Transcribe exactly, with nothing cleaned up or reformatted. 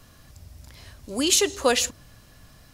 We should push